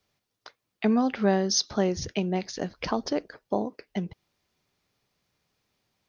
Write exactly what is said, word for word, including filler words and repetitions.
Emerald Rose plays a mix of Celtic, folk and